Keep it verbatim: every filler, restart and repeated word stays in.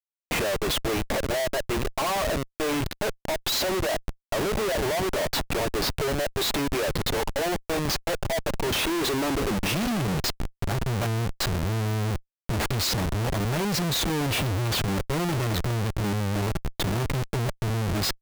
show this week, and then the R and B hip-hop singer Olivia Londos joined us in the studio to talk all things hip-hop. Of course, she is a member of Jeans. What an amazing story she has from the early days growing up in New York to making this